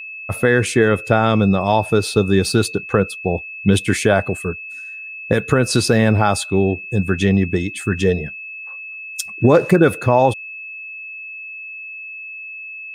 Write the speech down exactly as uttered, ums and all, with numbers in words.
a fair share of time in the office of the assistant principal, Mister Shackelford, at Princess Anne High School in Virginia Beach, Virginia. What could have caused